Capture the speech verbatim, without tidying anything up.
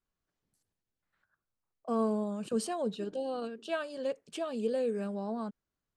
嗯，首先我觉得这样一类这样一类人往往